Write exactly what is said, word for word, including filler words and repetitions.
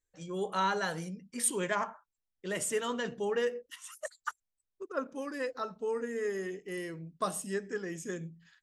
iba a Aladdin, eso era la escena donde el pobre, donde al pobre, al pobre eh, paciente le dicen,